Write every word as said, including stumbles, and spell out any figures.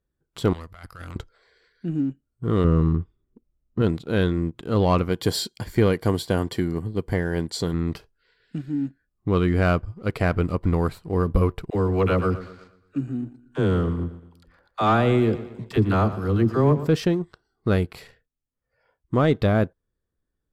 similar background. Mm-hmm. Um, and and a lot of it just, I feel like, comes down to the parents and mm-hmm. whether you have a cabin up north or a boat or whatever. Mm-hmm. Um, I did not really grow up fishing. Like, my dad